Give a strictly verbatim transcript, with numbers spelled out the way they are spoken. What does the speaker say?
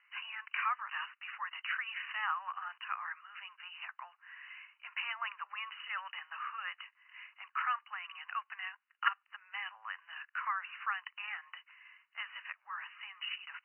hand covered us before the tree fell onto our moving vehicle, impaling the windshield and the hood, and crumpling and opening up the metal in the car's front end as if it were a thin sheet of